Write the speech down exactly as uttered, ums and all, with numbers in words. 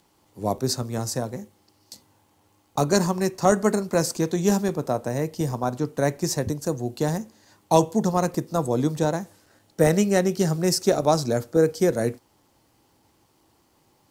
वापस हम यहाँ से आ गए। अगर हमने थर्ड बटन प्रेस किया तो ये हमें बताता है कि हमारी जो ट्रैक की सेटिंग्स है वो क्या है, आउटपुट हमारा कितना वॉल्यूम जा रहा है। पैनिंग यानी कि हमने इसकी आवाज़ लेफ्ट पे रखी है, राइट